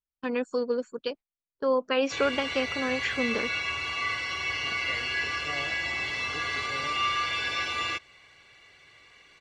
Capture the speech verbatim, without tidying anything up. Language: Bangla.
ধরনের ফুলগুলো ফুটে। তো প্যারিস রোড নাকি এখন অনেক সুন্দর। হ্যাঁ, প্যারিস রোডটা ঘুরতে যাওয়ার